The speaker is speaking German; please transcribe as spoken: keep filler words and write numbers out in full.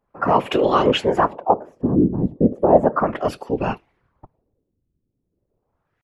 Gekaufte Orangensaft Oxfam beispielsweise kommt aus Kuba.